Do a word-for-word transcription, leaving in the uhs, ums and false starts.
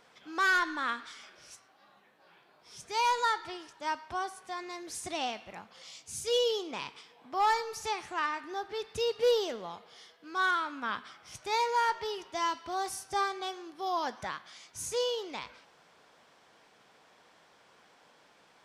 Mama, htjela bih da postanem srebro. Sine, bojim se hladno bi ti bilo. Mama, htjela bih da postanem voda. Sine,